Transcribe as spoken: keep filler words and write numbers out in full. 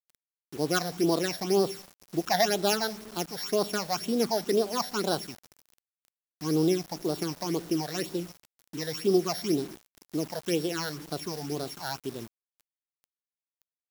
Gobyerno Timor Leste moes buka helegalan atau sosial vaksin hal ini oskan rasa. Anu ni populasi yang tamak Timor Leste jadi simu vaksin no protege an tasoro moras akiden.